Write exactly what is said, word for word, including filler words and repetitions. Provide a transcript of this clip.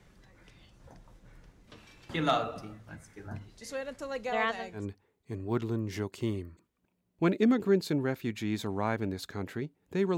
Kilauti. That's Kilauti. Just wait until I get all the eggs. And in Woodland Joachim. When immigrants and refugees arrive in this country, they